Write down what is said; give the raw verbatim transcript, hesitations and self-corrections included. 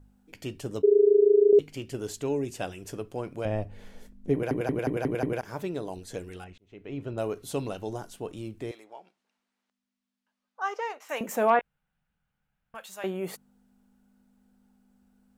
addicted to the addicted to the storytelling to the point where it would, it would, it would, it would, it would, it would having a long-term relationship, even though at some level that's what you dearly want. I don't think so. I, as much as I used to.